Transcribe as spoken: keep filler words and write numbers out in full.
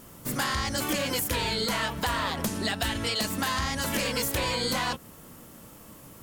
Manos tienes que lavar, lavarte las manos tienes que lavar.